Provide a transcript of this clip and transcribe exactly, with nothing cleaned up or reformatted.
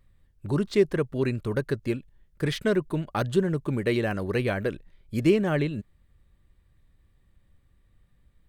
குருச்சேத்திரப் போரின் தொடக்கத்தில் கிருஷ்ணருக்கும் அர்ஜுனனுக்கும் இடையிலான உரையாடல் இதே நாளில்.